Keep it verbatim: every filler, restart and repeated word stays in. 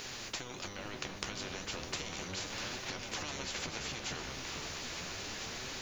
two American presidential teams have promised for the future.